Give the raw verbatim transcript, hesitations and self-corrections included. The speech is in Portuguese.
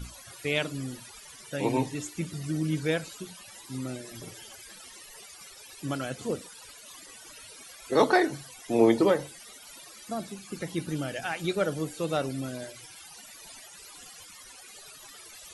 Verne, tens uhum. esse tipo de universo, mas, mas não é terror. Ok, muito bem. Pronto, fica aqui a primeira. Ah, e agora vou só dar uma